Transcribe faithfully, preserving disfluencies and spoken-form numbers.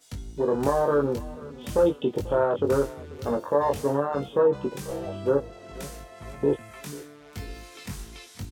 with a modern safety capacitor and a cross-the-line safety capacitor. This